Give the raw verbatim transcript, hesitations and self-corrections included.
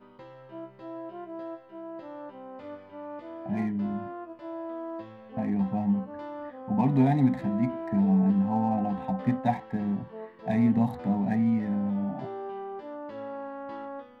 أيوه، أيوه فاهمك. وبرضه يعني بتخلّيك آه، اللي هو لو اتحطيت تحت أي ضغط أو أي